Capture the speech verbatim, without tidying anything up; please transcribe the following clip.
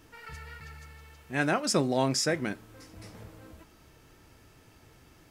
And that was a long segment.